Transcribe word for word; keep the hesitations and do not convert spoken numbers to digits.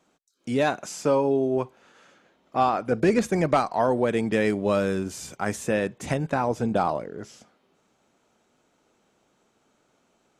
Yeah, so uh, the biggest thing about our wedding day was I said ten thousand dollars.